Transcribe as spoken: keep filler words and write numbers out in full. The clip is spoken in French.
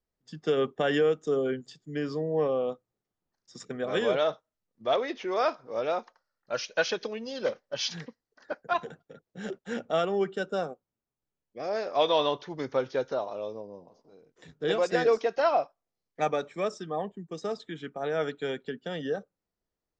Petite euh, paillote, euh, une petite maison, euh, ce serait Bah merveilleux. voilà. Bah oui, tu vois, voilà. Ach- achetons une île. Ach- Allons au Qatar. Bah ouais. Oh non, non, tout, mais pas le Qatar. Alors non, non. c'est- D'ailleurs, T'aimerais bien c'est... aller au Qatar? Ah bah tu vois, c'est marrant que tu me poses ça parce que j'ai parlé avec euh, quelqu'un hier.